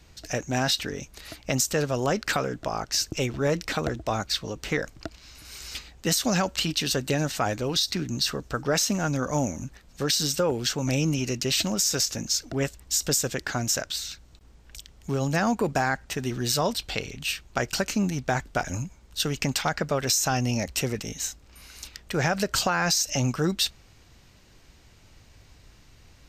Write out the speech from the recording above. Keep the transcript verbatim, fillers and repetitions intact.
at Mastery, instead of a light colored box, a red colored box will appear. This will help teachers identify those students who are progressing on their own versus those who may need additional assistance with specific concepts. We'll now go back to the results page by clicking the back button so we can talk about assigning activities. To have the class and groups